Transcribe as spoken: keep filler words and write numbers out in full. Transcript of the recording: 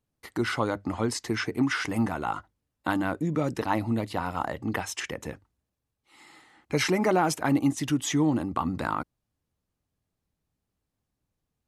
gescheuerten Holztische im Schlengerla, einer über dreihundert Jahre alten Gaststätte. Das Schlengerla ist eine Institution in Bamberg.